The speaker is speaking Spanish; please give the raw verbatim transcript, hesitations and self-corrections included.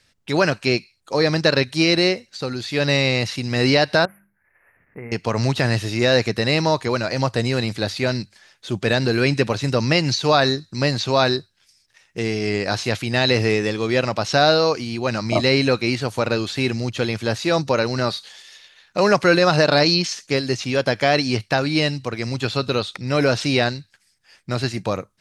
que bueno, que obviamente requiere soluciones inmediatas eh, por muchas necesidades que tenemos, que bueno, hemos tenido una inflación superando el veinte por ciento mensual, mensual, eh, hacia finales de- del gobierno pasado, y bueno, Ah, Milei lo que hizo fue reducir mucho la inflación por algunos, algunos problemas de raíz que él decidió atacar, y está bien porque muchos otros no lo hacían, no sé si por